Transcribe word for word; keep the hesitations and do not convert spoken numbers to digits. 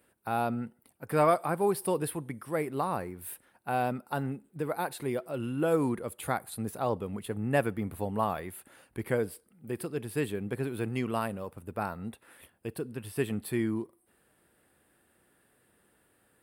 Um, because I've, I've always thought this would be great live. Um, and there are actually a load of tracks from this album which have never been performed live because they took the decision, because it was a new lineup of the band, they took the decision to